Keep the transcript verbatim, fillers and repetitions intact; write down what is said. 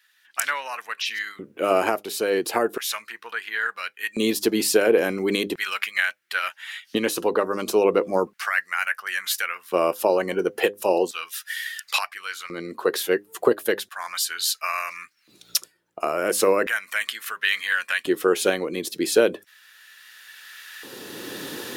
I know a lot of what you uh, have to say, it's hard for some people to hear, but it needs to be said, and we need to be looking at uh, municipal governments a little bit more pragmatically instead of uh, falling into the pitfalls of populism and quick fix, quick fix promises. Um, uh, so again, thank you for being here, and thank you for saying what needs to be said.